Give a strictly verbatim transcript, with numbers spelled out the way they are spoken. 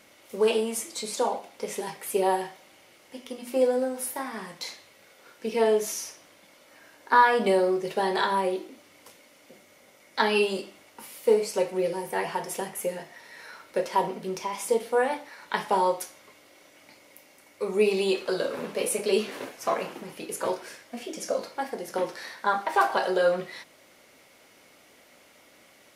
ways to stop dyslexia making you feel a little sad. Because I know that when I I first like realised I had dyslexia but hadn't been tested for it, I felt really alone, basically. Sorry, my feet is cold. My feet is cold. My foot is cold. Um, I felt quite alone.